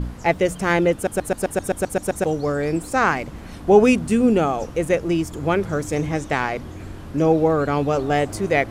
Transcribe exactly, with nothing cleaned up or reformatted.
At this time, it's we're inside. What we do know is at least one person has died. No word on what led to that